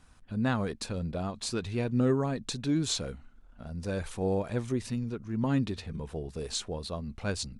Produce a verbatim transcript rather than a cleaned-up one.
And now it turned out that he had no right to do so, and therefore everything that reminded him of all this was unpleasant.